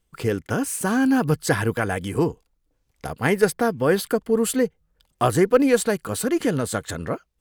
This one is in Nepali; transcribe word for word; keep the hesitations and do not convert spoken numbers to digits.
खेल त साना बच्चाहरूका लागि हो। तपाईँ जस्ता वयस्क पुरुषले अझै पनि यसलाई कसरी खेल्न सक्छन् र?